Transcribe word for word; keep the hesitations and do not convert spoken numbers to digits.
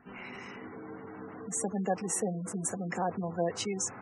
The seven deadly sins and seven cardinal virtues.